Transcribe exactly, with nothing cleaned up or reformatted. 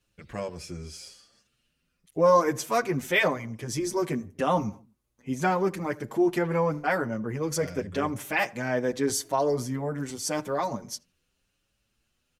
It promises. Well, it's fucking failing because he's looking dumb. He's not looking like the cool Kevin Owens I remember. He looks like I the agree. dumb fat guy that just follows the orders of Seth Rollins.